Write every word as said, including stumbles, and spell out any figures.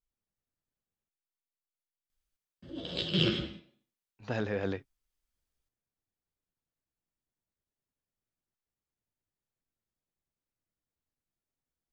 Dale, dale.